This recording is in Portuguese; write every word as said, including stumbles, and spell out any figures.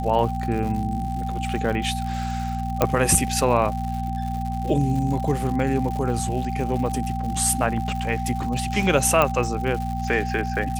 o Al que acabou de explicar isto, aparece tipo, sei lá, uma cor vermelha e uma cor azul e cada uma tem tipo um cenário hipotético, mas tipo engraçado, estás a ver? Sim, sim, sim. E,